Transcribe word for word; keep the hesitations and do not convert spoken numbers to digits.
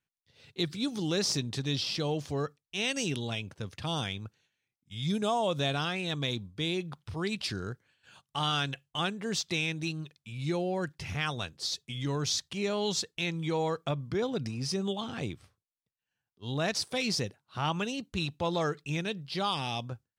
If you've listened to this show for any length of time, you know that I am a big preacher on understanding your talents, your skills, and your abilities in life. Let's face it, how many people are in a job